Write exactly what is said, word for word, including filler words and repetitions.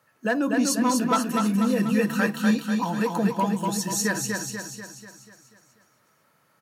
L'anoblissement de Barthélemy a dû être acquis en récompense de ses services.